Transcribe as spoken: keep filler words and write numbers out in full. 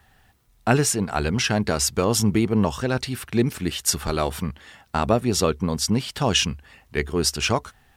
Alles in allem scheint das Börsenbeben noch relativ glimpflich zu verlaufen. Aber wir sollten uns nicht täuschen. Der größte Schock